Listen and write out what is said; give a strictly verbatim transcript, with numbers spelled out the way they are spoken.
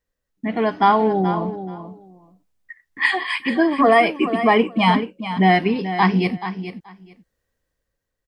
Mereka udah tahu. Itu mulai titik baliknya dari akhir.